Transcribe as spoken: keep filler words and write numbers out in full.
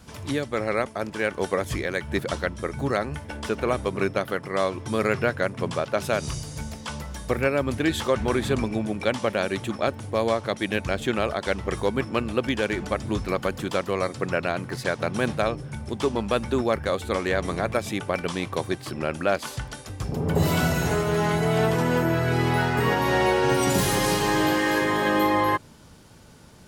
Ia berharap antrian operasi elektif akan berkurang setelah pemerintah federal meredakan pembatasan. Perdana Menteri Scott Morrison mengumumkan pada hari Jumat bahwa Kabinet Nasional akan berkomitmen lebih dari empat puluh delapan juta dolar pendanaan kesehatan mental untuk membantu warga Australia mengatasi pandemi covid sembilan belas.